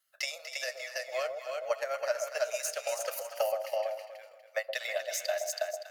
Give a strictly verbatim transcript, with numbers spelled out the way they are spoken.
team that you work, whatever has the least amount of thought to mentally understand.